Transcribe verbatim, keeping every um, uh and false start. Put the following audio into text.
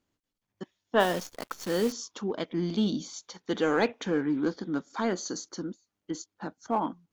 First access to at least the directory within the file systems is performed.